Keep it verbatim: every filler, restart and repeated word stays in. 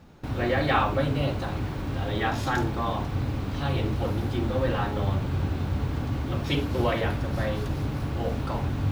ระยะยาวไม่แน่ใจแต่ระยะสั้นก็ถ้าเห็นผลจริงๆก็เวลานอนแล้วพลิกตัวอยากจะไปโอบกอด